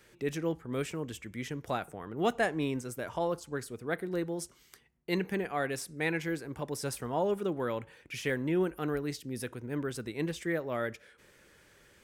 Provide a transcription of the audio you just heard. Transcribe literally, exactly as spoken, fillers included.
digital promotional distribution platform. And what that means is that Holix works with record labels, independent artists, managers, and publicists from all over the world to share new and unreleased music with members of the industry at large.